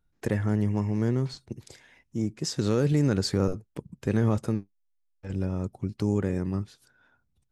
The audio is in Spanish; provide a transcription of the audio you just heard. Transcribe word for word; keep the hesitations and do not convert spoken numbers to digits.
tres años más o menos. Y qué sé yo, es linda la ciudad. po- Tenés bastante de la cultura y demás.